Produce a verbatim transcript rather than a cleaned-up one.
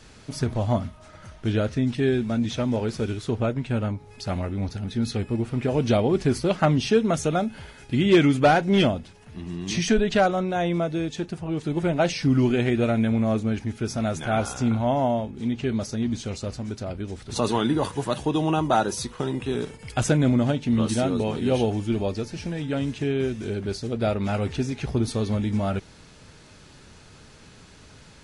سپاهان به جهت اینکه من دیشب با آقای صادقی صحبت می‌کردم، سرمربی محترم تیم سایپا، گفتم که آقا جواب تست‌ها همیشه مثلا دیگه یه روز بعد میاد. چی شده که الان نیومده؟ چه اتفاقی افتاده؟ گفت اینقدر شلوغه، هی دارن نمونه آزمایش میفرستن از ترس تیم‌ها، اینی که مثلا یه بیست و چهار ساعت هم به تعویق افتاده. سازمان لیگ آخه گفت خودمونم بررسی کنیم که اصلا نمونه‌هایی که میگیرن با یا با حضور بازرسشونه یا اینکه به اصطلاح در مراکزی که خود سازمان لیگ معرفی